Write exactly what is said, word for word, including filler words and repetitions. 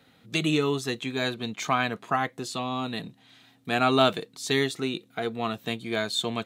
videos that you guys have been trying to practice on, and man, I love it. Seriously, I want to thank you guys so much